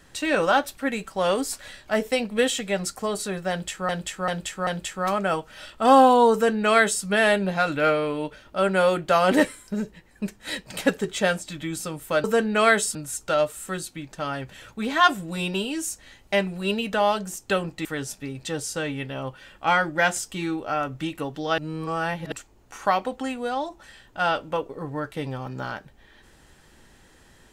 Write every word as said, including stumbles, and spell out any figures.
too. That's pretty close. I think Michigan's closer than Toronto. Oh, the Norsemen, hello. Oh no, Don get the chance to do some fun. The Norse and stuff, Frisbee time. We have weenies, and weenie dogs don't do Frisbee, just so you know. Our rescue uh, Beagle Blood probably will, uh, but we're working on that.